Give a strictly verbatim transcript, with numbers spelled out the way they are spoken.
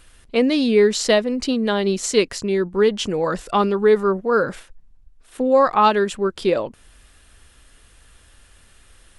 In the year seventeen ninety-six, near Bridgnorth on the River Wherfe, four otters were killed.